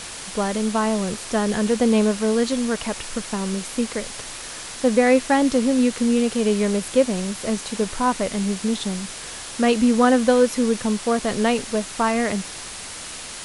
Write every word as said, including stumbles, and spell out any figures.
Blood and violence done under the name of religion were kept profoundly secret. The very friend to whom you communicated your misgivings as to the prophet and his mission might be one of those who would come forth at night with fire and